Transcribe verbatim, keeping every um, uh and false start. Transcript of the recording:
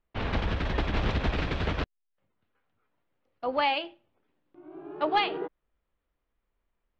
Away! Away!